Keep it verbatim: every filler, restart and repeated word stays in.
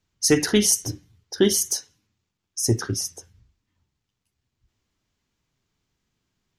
C'est triste, triste, c'est triste.